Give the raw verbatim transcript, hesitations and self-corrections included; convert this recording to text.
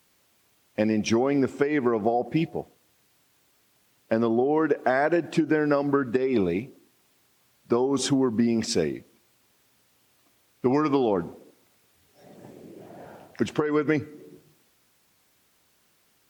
and enjoying the favor of all people. And the Lord added to their number daily those who were being saved. The word of the Lord. Would you pray with me?